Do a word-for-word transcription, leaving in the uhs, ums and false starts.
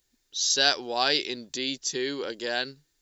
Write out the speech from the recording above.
Set white in D two again.